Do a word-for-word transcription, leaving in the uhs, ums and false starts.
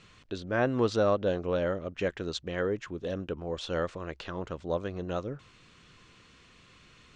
Does Mademoiselle Danglars object to this marriage with M. de Morcerf on account of loving another?